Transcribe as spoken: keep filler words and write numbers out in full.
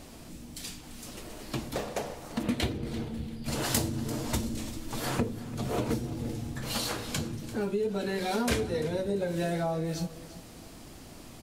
अब ये बनेगा, वो देखने में लग जाएगा आगे से।